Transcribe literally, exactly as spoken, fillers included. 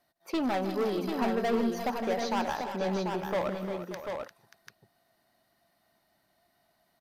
Teimlai'n flin pan fyddai hi'n stopio siarad neu mynd i ffwrdd.